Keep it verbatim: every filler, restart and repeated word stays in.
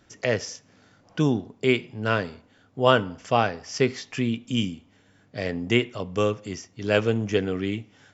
S two eight nine one five six three E and date of birth is eleven January